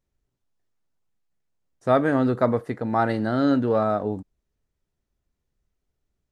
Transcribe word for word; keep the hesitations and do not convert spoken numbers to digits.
Sabe? Onde o cabo fica marinando a, o